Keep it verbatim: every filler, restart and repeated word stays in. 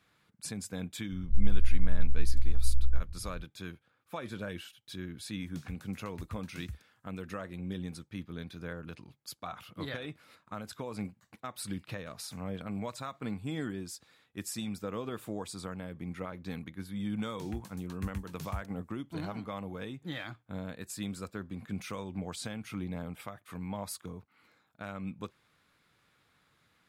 since then, two military men basically have, st- have decided to fight it out to see who can control the country, and they're dragging millions of people into their little spat, okay? Yeah. And it's causing absolute chaos, right? And what's happening here is it seems that other forces are now being dragged in, because you know, and you remember the Wagner group, they mm-hmm. haven't gone away. Yeah. Uh, it seems that they're being controlled more centrally now, in fact, from Moscow. Um, but